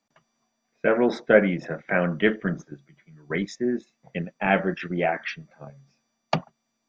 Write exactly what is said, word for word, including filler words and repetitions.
Several studies have found differences between races in average reaction times.